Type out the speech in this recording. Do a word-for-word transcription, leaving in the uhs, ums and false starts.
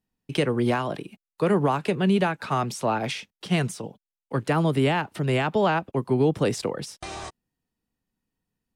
make it a reality. Go to rocketmoney.com slash cancel or download the app from the Apple app or Google Play stores.